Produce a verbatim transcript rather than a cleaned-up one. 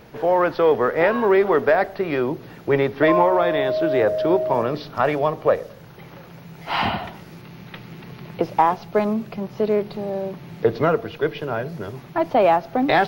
Before it's over, Anne-Marie, we're back to you. We need three more right answers. You have two opponents. How do you want to play it? Is aspirin considered to... It's not a prescription item, no. I'd say aspirin. Aspirin.